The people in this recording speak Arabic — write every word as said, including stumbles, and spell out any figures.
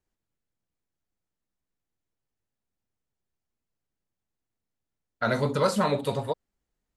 انا كنت بسمع مقتطفات